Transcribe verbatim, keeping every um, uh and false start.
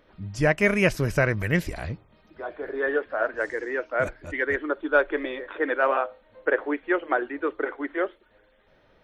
Ya querrías tú estar en Venecia, ¿eh? Ya querría yo estar, ya querría estar. Fíjate que es una ciudad que me generaba prejuicios, malditos prejuicios,